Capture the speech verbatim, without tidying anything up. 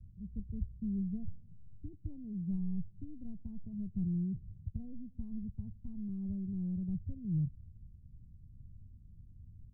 você precisa se planejar, se hidratar corretamente para evitar de passar mal aí na hora da folia.